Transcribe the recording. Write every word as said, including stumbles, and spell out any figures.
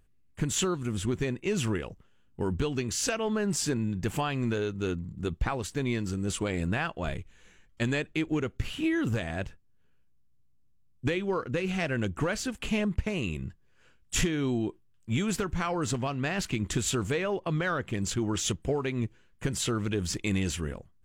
conservatives within Israel were building settlements and defying the, the, the Palestinians in this way and that way, and that it would appear that they were they had an aggressive campaign to use their powers of unmasking to surveil Americans who were supporting conservatives in Israel.